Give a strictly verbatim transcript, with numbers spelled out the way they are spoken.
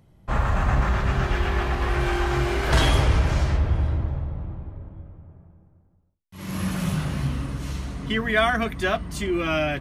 Here we are hooked up to uh